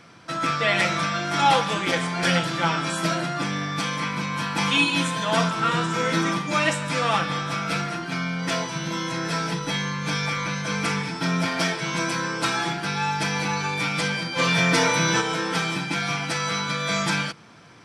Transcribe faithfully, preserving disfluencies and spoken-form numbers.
Then how will you explain Johnson? He is not answering the question.